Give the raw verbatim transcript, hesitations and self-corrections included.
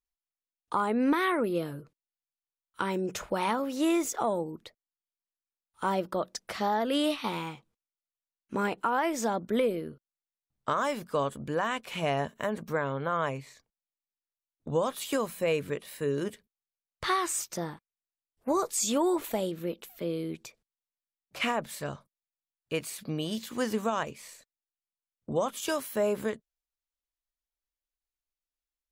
I'm Mario. I'm twelve years old. I've got curly hair. My eyes are blue. I've got black hair and brown eyes. What's your favourite food? Pasta. What's your favourite food? Kabsa. It's meat with rice. What's your favourite